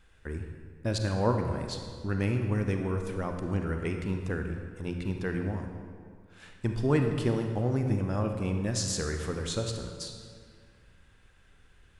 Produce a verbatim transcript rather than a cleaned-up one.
as now organized, remained where they were throughout the winter of eighteen thirty and eighteen thirty-one, employed in killing only the amount of game necessary for their sustenance.